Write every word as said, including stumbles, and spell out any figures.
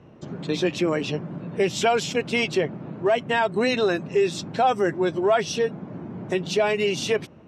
situation. It's so strategic. Right now, Greenland is covered with Russian and Chinese ships.